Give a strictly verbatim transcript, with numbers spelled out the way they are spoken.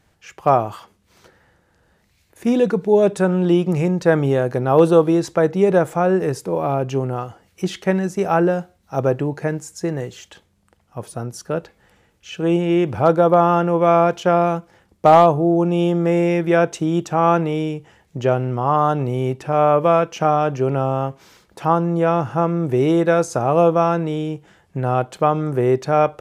sprach: Viele Geburten liegen hinter mir, genauso wie es bei dir der Fall ist, o Arjuna. Ich kenne sie alle, aber du kennst sie nicht. Auf Sanskrit: Shri Bhagavan Uvacha Bahuni me vyatitani Janmani tava chajuna Tanyaham Veda Sarvani Natvam Veta